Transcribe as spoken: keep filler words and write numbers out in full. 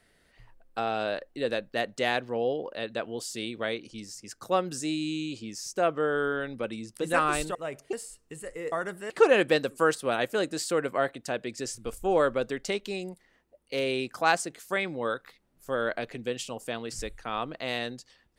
uh, you know, that, that dad role uh, that we'll see, right? He's he's clumsy, he's stubborn, but he's benign. Is that the like this is that it, part of this? It couldn't have been the first one. I feel like this sort of archetype existed before, but they're taking a classic framework for a conventional family sitcom and